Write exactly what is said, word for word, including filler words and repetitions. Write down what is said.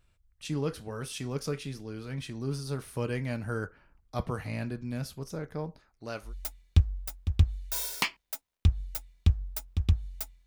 She looks worse. She looks like she's losing. She loses her footing and her upper-handedness. What's that called? Leverage.